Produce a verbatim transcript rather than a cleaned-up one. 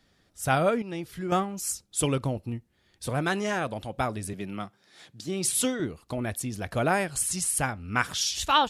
Ça a une influence sur le contenu, sur la manière dont on parle des événements. Bien sûr qu'on attise la colère si ça marche. Je suis fâche.